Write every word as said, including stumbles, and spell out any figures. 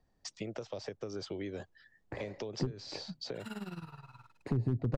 distintas facetas de su vida. Entonces, sí. Sí, sí, totalmente